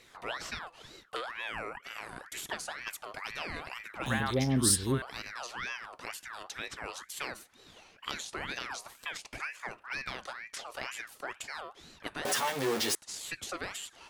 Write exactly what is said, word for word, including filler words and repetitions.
Round two split. I started as the first player. At the time, there were just six of us.